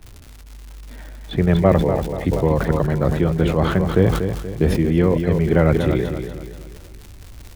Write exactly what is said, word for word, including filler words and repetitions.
Sin embargo, y por recomendación de su agente, decidió emigrar a Chile.